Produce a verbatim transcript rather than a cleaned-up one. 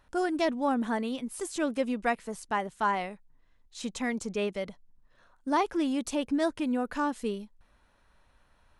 Go and get warm, honey, and sister'll give you breakfast by the fire. She turned to David. Likely you take milk in your coffee.